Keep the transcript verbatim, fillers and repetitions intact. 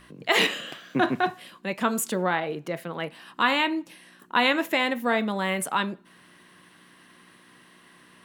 When it comes to Ray, definitely. I am I am a fan of Ray Milland's. I'm